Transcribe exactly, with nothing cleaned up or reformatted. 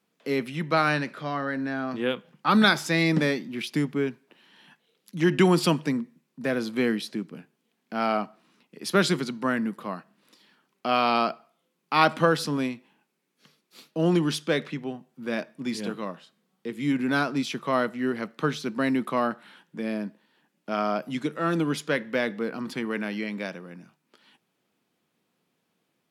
if you buying a car right now, yep. I'm not saying that you're stupid. You're doing something that is very stupid, uh, especially if it's a brand new car. Uh, I personally only respect people that lease yeah. their cars. If you do not lease your car, if you have purchased a brand new car, then uh, you could earn the respect back. But I'm gonna tell you right now, you ain't got it right now.